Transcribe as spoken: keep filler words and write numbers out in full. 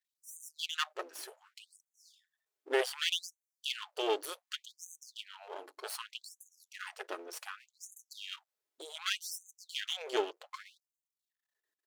になったんですよ。で、ひまりっていうのとずっとっていうのも僕それで入ってたんですけど、ね、今林業とか